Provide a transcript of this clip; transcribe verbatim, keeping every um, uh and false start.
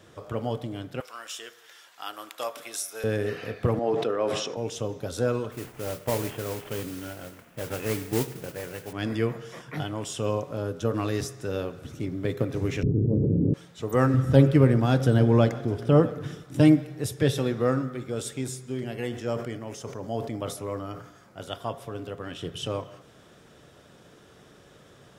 promoting entrepreneurship. And on top, he's the promoter of also Gazelle. He's the publisher also in uh, has a great book that I recommend you, and also a journalist. Uh, he made contributions. So Bernd, thank you very much, and I would like to third thank especially Bernd because he's doing a great job in also promoting Barcelona as a hub for entrepreneurship. So.